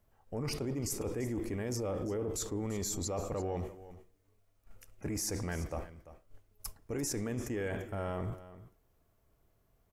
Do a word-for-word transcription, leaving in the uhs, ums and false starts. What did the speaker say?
Ono što vidim strategiju Kineza u Europskoj uniji su zapravo tri segmenta. Prvi segment je uh,